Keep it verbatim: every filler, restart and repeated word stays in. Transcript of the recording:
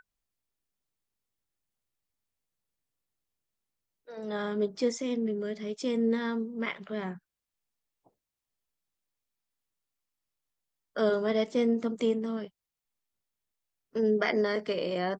Ừm, ờ, mình chưa xem, mình mới thấy trên, a, mạng thôi à. Ừ, mới thấy trên thông tin thôi. Ừm, bạn, ờ, kể, ờ